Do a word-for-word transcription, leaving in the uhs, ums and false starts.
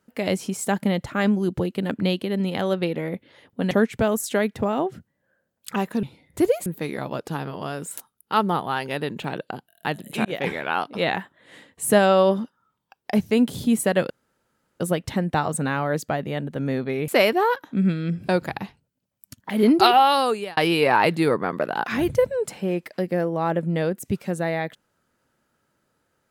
as he's stuck in a time loop, waking up naked in the elevator when church bells strike twelve. I couldn't. Did he figure out what time it was? I'm not lying. I didn't try to. I didn't try yeah. to figure it out. Yeah. So I think he said it was like ten thousand hours by the end of the movie. Say that? Mm-hmm. Okay. I didn't. Take, oh yeah, yeah. I do remember that. I didn't take like a lot of notes because I actually